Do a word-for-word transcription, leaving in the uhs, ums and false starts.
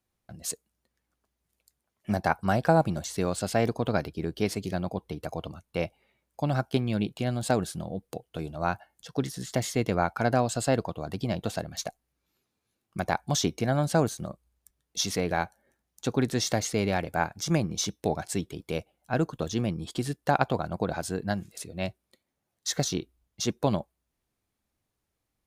なんです。また、前かがみの姿勢を支えることができる形跡が残っていたこともあって、この発見によりティラノサウルスの尾っぽというのは直立した姿勢では体を支えることはできないとされました。また、もしティラノサウルスの姿勢が直立した姿勢であれば、地面に尻尾がついていて、歩くと地面に引きずった跡が残るはずなんですよね。しかし、尻尾の